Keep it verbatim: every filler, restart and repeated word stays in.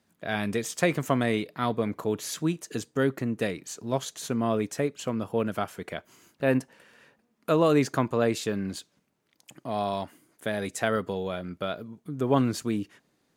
And it's taken from a album called Sweet as Broken Dates, Lost Somali Tapes from the Horn of Africa. And a lot of these compilations are fairly terrible, um, but the ones we